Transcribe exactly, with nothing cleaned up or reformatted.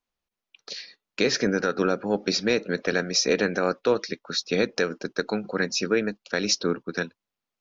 Keskenduda tuleb hoopis meetmetele, mis edendavad tootlikkust ja ettevõtete konkurentsivõimet välisturgudel.